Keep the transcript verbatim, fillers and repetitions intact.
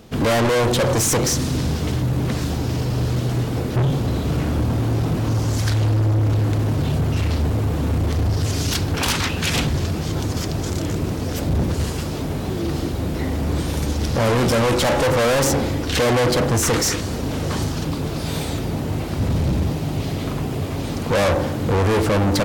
Daniel chapter six. I'll read the whole chapter for us. Daniel chapter six. Well, we'll read from chapter